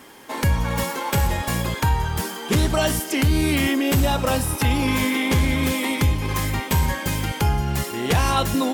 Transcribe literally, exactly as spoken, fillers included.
И прости меня, прости, я одну